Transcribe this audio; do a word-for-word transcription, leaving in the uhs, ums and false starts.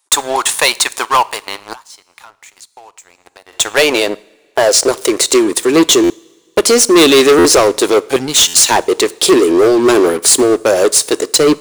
toward fate of the robin in Latin countries bordering the Mediterranean has nothing to do with religion, but is merely the result of a pernicious habit of killing all manner of small birds for the table.